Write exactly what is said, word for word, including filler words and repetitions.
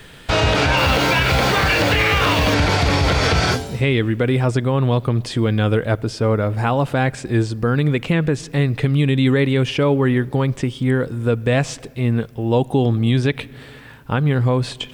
Hey everybody, how's it going? Welcome to another episode of Halifax is Burning, the campus and community radio show where you're going to hear the best in local music. I'm your host,